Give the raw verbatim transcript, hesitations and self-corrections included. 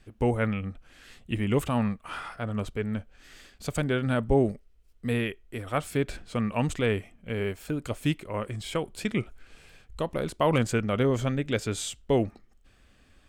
boghandlen i Lufthavnen. Er der noget spændende? Så fandt jeg den her bog med et ret fedt sådan omslag, øh, fed grafik og en sjov titel. Gobler ellers baglænsætten, og det var sådan Niklas' bog.